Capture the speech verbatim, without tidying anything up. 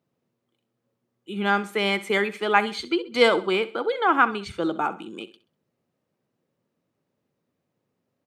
You know what I'm saying? Terry feel like he should be dealt with, but we know how Mish feel about B. Mickey.